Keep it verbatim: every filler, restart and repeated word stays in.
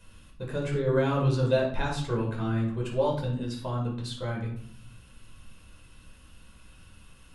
The country around was of that pastoral kind which Walton is fond of describing.